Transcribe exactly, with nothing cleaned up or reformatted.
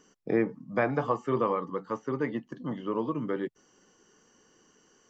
E, bende hasır da vardı. Bak hasırı da getireyim mi? Güzel olur mu böyle?